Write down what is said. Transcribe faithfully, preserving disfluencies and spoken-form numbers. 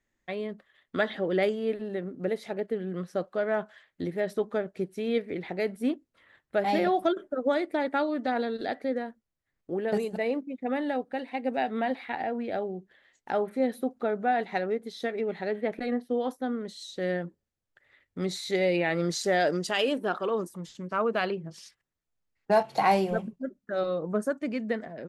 معين، ملح قليل، بلاش حاجات المسكرة اللي فيها سكر كتير، الحاجات دي. فتلاقي ايوه هو خلاص هو هيطلع يتعود على الأكل ده. ولو ي- ده بالظبط. يمكن كمان لو كل حاجة بقى مالحة قوي أو أو فيها سكر بقى، الحلويات الشرقي والحاجات دي، هتلاقي نفسه هو أصلا مش مش يعني مش مش عايزها خلاص، مش متعود عليها. بالظبط ايوه. أنا اتبسطت اتبسطت جدا